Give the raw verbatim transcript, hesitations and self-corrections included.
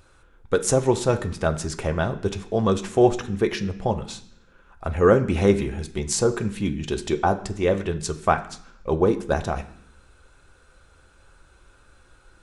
But several circumstances came out that have almost forced conviction upon us, and her own behaviour has been so confused as to add to the evidence of facts a weight that I